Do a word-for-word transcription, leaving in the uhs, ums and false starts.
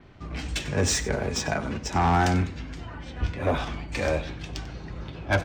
This guy's having time. Oh my God.